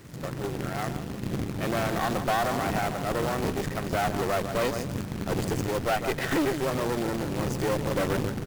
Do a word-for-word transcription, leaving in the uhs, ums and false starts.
start moving around. And then on the bottom, I have another one that just comes out of the right place. Uh, just a steel bracket. Just one aluminum and one steel, whatever.